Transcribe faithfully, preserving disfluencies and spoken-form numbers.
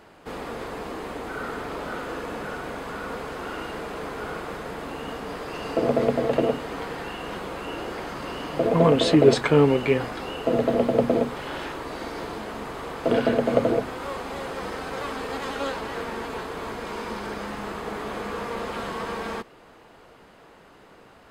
I want to see this comb again.